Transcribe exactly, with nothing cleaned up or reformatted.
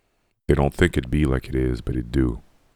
They don't think it be like it is, but it do.